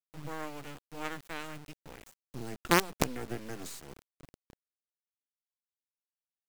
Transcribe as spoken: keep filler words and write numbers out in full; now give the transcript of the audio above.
Borough waterfowl and decoys. I grew up in northern Minnesota.